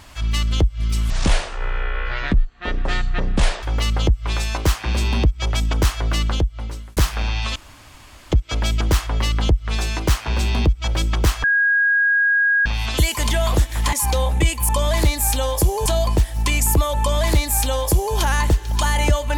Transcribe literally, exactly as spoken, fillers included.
Big going in slow. So big smoke going in slow. Too high, body open